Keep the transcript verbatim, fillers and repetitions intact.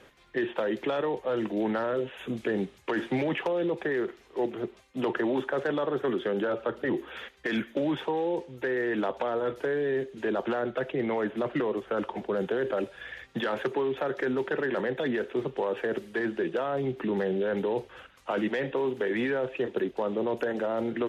está ahí claro algunas, pues mucho de lo que lo que busca hacer la resolución ya está activo. El uso de la parte de, de la planta que no es la flor, o sea, el componente vegetal, ya se puede usar, que es lo que reglamenta, y esto se puede hacer desde ya, incluyendo alimentos, bebidas, siempre y cuando no tengan los